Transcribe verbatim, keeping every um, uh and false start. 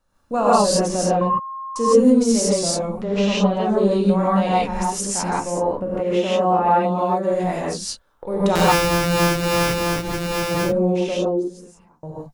Well, said Seven, didn't we say so? They shall never lead nor night past this castle, but they shall lie and nod their heads, or die, and we shall lose this castle.